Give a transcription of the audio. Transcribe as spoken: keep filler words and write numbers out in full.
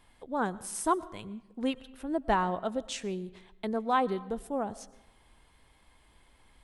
Once something leaped from the bough of a tree and alighted before us.